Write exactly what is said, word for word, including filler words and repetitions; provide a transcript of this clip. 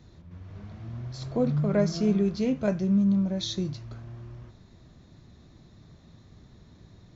сколько в россии людей под именем рашидик